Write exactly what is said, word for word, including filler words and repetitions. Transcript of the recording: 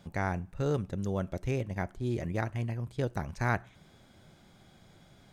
การเพิ่มจำนวนประเทศนะครับที่อนุญาตให้นักท่องเที่ยวต่างชาติ